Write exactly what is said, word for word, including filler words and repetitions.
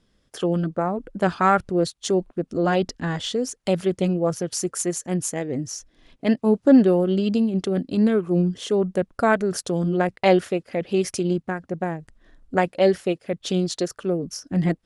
thrown about. The hearth was choked with light ashes. Everything was at sixes and sevens. An open door leading into an inner room showed that Cardlestone, like Elphick, had hastily packed the bag, like Elphick had changed his clothes, and had